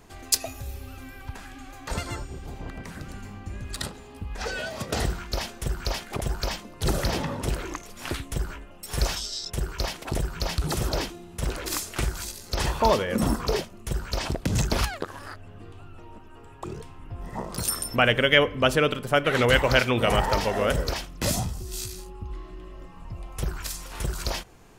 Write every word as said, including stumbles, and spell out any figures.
Joder. Vale, creo que va a ser otro artefacto que no voy a coger nunca más tampoco, ¿eh?